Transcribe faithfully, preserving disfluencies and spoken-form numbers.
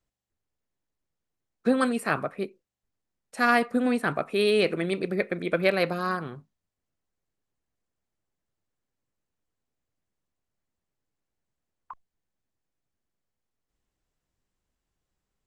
ผึ้งมันมีสามประเภทใช่ผึ้งมันมีสามประเภทมันมีมีประเภทมีประเภทอะไรบ้าง